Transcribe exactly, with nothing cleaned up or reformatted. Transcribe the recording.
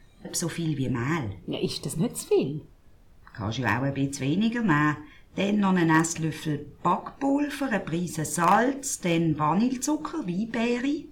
So viel wie Mehl. Ja, ist das nicht zu viel? Kannst du ja auch ein bisschen weniger nehmen. Dann noch einen Esslöffel Backpulver, eine Prise Salz, dann Vanillezucker, Weinbeere,